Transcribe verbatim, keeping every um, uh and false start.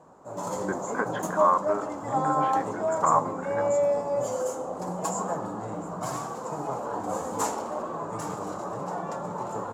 mit Patchkabel in verschiedenen Farben verwenden.